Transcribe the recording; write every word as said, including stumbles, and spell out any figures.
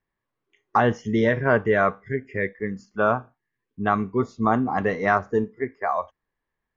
Als Lehrer der Brücke-Künstler nahm Gußmann an der ersten Brücke-Ausstellung